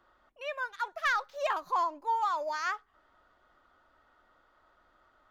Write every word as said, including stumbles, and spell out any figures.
นี่มึงเอาเท้าเขี่ยของกูเหรอวะ